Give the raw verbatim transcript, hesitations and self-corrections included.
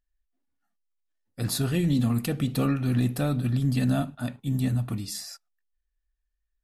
Elle se réunit dans le Capitole de l'État de l'Indiana à Indianapolis.